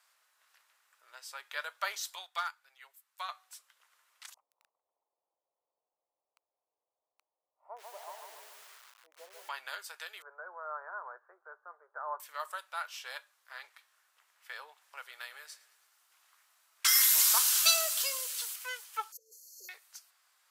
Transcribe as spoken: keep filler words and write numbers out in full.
Unless I get a baseball bat, then you're fucked. Oh, where are you? My notes? I don't even know where I am. I think there's something... Oh, I've read that shit, Hank. Phil, whatever your name is. There's something...